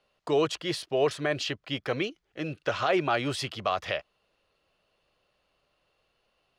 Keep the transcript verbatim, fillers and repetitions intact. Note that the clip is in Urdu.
کوچ کی اسپورٹس مین شپ کی کمی انتہائی مایوسی کی بات ہے۔